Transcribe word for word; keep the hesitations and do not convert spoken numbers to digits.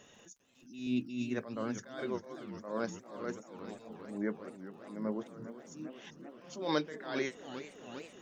y, y de pantalones cargos, pantalones muy bien, muy bien, a mí me gusta, me gusta. Sí, sumamente cálido, muy, muy